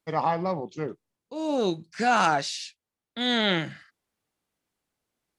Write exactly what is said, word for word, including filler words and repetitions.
at a high level too. Oh gosh. Mm.